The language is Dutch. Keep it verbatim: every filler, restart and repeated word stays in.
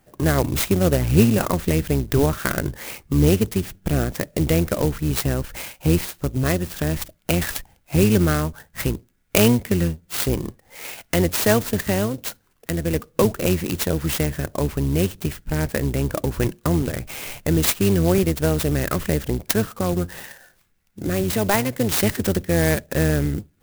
nou, misschien wel de hele aflevering doorgaan. Negatief praten en denken over jezelf heeft wat mij betreft echt helemaal geen enkele zin. En hetzelfde geldt, en daar wil ik ook even iets over zeggen, over negatief praten en denken over een ander. En misschien hoor je dit wel eens in mijn aflevering terugkomen, maar je zou bijna kunnen zeggen dat ik er um,